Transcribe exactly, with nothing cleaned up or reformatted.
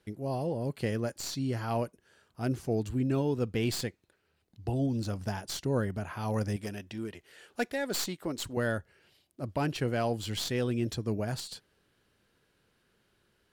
think, well, okay, let's see how it unfolds. We know the basic bones of that story, but how are they going to do it? Like, they have a sequence where a bunch of elves are sailing into the west,